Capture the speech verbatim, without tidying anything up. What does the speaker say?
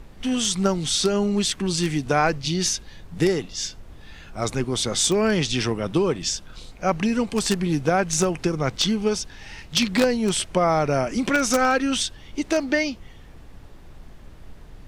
não são exclusividades deles. As negociações de jogadores abriram possibilidades alternativas de ganhos para empresários e também